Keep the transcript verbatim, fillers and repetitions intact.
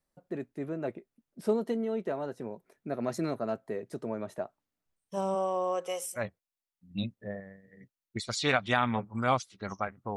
ってるっていう分だけ、その点においてはまだしもなんかマシなのかなってちょっと思いました。そうです。Right. Eh, questa sera abbiamo, come ospite, lo